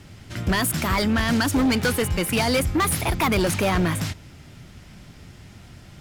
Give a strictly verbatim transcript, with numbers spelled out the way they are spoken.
Más calma, más momentos especiales, más cerca de los que amas.